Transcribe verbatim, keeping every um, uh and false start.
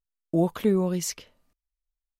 Ordkløverisk